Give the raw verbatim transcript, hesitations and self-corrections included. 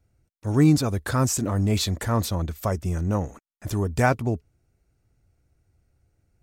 Marines are the constant our nation counts on to fight the unknown. And through adaptable